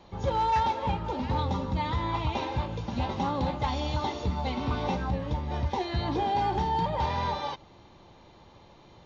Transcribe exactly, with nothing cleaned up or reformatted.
ช่วยให้คุณท่องใจอย่าเข้าใจว่าฉันเป็นกระสือ